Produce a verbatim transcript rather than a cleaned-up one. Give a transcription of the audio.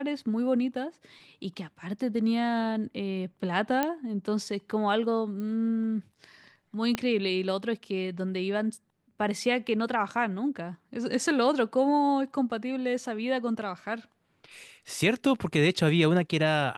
muy bonitas y que aparte tenían eh, plata, entonces como algo mm, muy increíble. Y lo otro es que donde iban parecía que no trabajaban nunca. Eso, eso es lo otro, ¿cómo es compatible esa vida con trabajar? ¿Cierto? Porque de hecho había una que era